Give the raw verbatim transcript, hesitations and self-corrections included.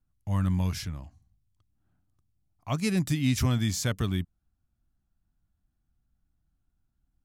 or an emotional? I'll get into each one of these separately.